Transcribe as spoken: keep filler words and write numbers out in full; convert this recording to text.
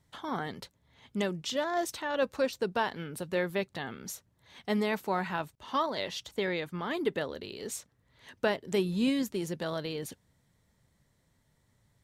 haunt know just how to push the buttons of their victims, and therefore have polished theory of mind abilities, but they use these abilities